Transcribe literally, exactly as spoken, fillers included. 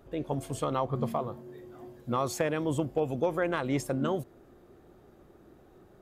Tem como funcionar o que eu estou falando. Nós seremos um povo governalista, não